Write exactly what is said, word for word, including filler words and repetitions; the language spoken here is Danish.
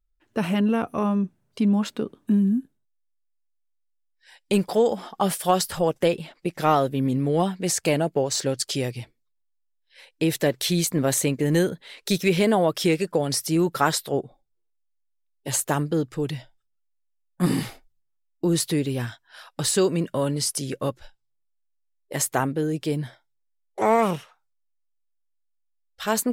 der handler om din mors død. Mm. En grå og frosthård dag begravede vi min mor ved Skanderborg Slotskirke. Efter at kisten var sænket ned, gik vi hen over kirkegårdens stive græsstrå. Jeg stampede på det. Mm, udstødte jeg og så min ånde stige op. Jeg stampede igen. Mm. Præsten